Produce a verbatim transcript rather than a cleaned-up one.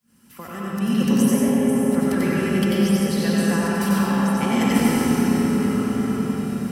For unbeatable sales, for premium gifts, show style flowers, and